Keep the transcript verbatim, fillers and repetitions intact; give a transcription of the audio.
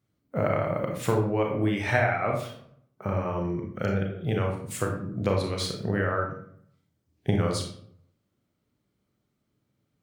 uh, for what we have. Um, and, you know, for those of us, we are, you know, as